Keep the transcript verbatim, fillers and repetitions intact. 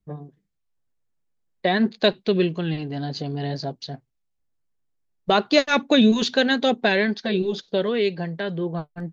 Tenth तक तो बिल्कुल नहीं देना चाहिए मेरे हिसाब से। बाकी आपको यूज करना है तो आप पेरेंट्स का यूज करो, एक घंटा दो घंटा